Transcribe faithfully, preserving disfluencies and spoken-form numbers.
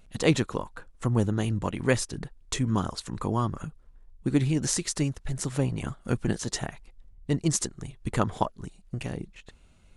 At eight o'clock, from where the main body rested, two miles from Coamo, we could hear the sixteenth Pennsylvania open its attack and instantly become hotly engaged.